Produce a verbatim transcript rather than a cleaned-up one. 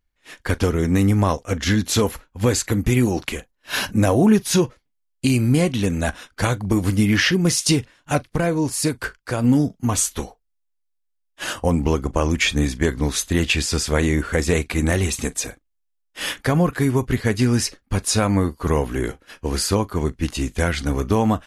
которую нанимал от жильцов в Эском переулке, на улицу и медленно, как бы в нерешимости, отправился к Кану-мосту. Он благополучно избегнул встречи со своей хозяйкой на лестнице. Каморка его приходилась под самую кровлю высокого пятиэтажного дома